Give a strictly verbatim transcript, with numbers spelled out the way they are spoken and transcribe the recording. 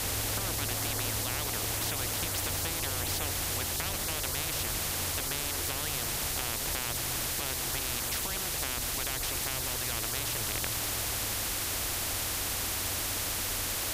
curve on a D B louder, so it keeps the fader, so without automation, the main volume uh, path, but the trim path would actually have all the automation data.